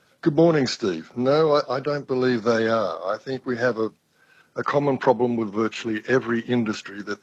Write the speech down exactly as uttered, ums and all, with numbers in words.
Good morning, Steve. No, I, I don't believe they are. I think we have a, a common problem with virtually every industry that